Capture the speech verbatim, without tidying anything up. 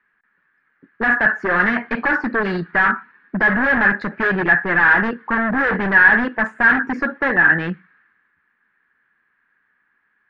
La stazione è costituita da due marciapiedi laterali con due binari passanti sotterranei.